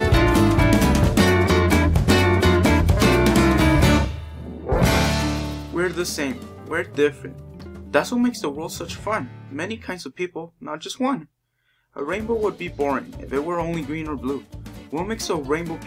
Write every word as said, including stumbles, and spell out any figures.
We're the same. We're different. That's what makes the world such fun. Many kinds of people, not just one. A rainbow would be boring if it were only green or blue. What makes a rainbow